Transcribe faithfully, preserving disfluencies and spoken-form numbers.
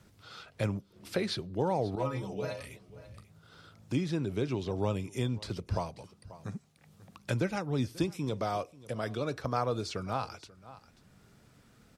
And face it, we're all running away. These individuals are running into the problem. Mm-hmm. And they're not really thinking about, am I going to come out of this or not?